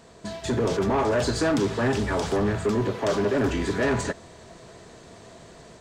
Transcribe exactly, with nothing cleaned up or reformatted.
To build the Model S assembly plant in California for new Department of Energy's Advanced